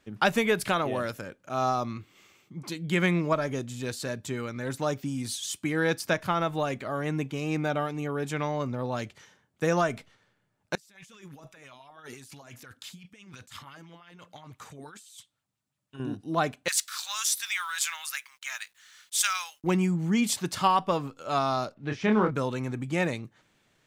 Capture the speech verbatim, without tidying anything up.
I think it's kind of yeah. worth it. Um, giving what I just said too, and there's like these spirits that kind of like are in the game that aren't in the original, and they're like, they like, essentially what they are is like they're keeping the timeline on course, mm. like as close to the original as they can get it. So when you reach the top of uh, the Shinra building in the beginning,